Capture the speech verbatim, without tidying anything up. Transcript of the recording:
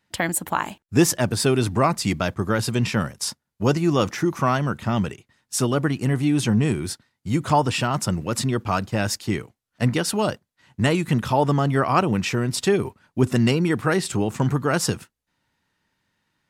Terms apply. This episode is brought to you by Progressive Insurance. Whether you love true crime or comedy, celebrity interviews or news, you call the shots on what's in your podcast queue. And guess what? Now you can call them on your auto insurance too with the Name Your Price tool from Progressive.